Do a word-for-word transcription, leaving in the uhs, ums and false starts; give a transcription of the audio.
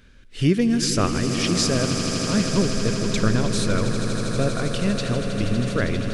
Heaving a sigh, she said, "I hope it will turn out so, but I can't help being afraid."